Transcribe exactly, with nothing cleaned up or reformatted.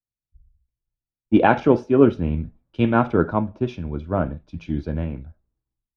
The actual Steelers name came after a competition was run to choose a name.